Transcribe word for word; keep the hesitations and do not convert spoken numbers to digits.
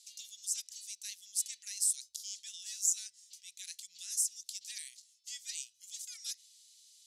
Então vamos aproveitar e vamos quebrar isso aqui, beleza? Pegar aqui o máximo que der. E vem, eu vou farmar.